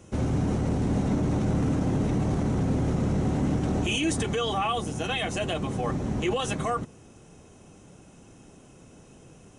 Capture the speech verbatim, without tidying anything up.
He used to build houses. I think I've said that before. He was a carpenter.